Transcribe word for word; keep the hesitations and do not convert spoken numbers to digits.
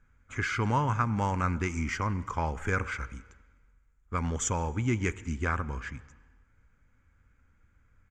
که شما هم مانند ایشان کافر شوید و مساوی یکدیگر باشید.